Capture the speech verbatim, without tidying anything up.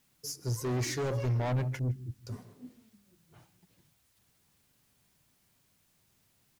is the issue of the monetary system.